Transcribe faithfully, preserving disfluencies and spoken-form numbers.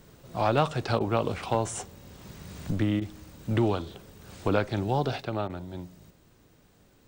علاقة هؤلاء الأشخاص بدول، ولكن الواضح تماما من